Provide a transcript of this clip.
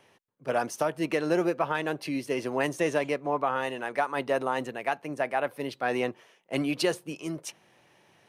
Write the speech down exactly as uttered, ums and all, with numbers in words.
but I'm starting to get a little bit behind on Tuesdays, and Wednesdays I get more behind, and I've got my deadlines and I got things I got to finish by the end. And you just, the intent